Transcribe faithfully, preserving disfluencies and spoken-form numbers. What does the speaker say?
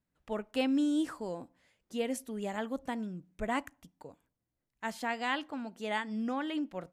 ¿Por qué mi hijo quiere estudiar algo tan impráctico? A Chagall, como quiera, no le importó